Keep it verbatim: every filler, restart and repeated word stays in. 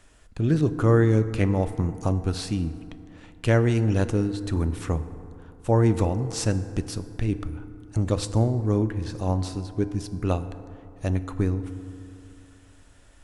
The little courier came often unperceived, carrying letters to and fro, for Yvonne sent bits of paper, and Gaston wrote his answers with his blood and a quill.